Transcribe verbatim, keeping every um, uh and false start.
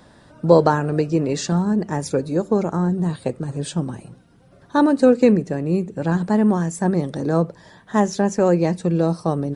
با برنامه نشان از رادیو قرآن در خدمت شماییم. همانطور که می‌دانید رهبر معظم انقلاب حضرت آیت الله خامنه‌ای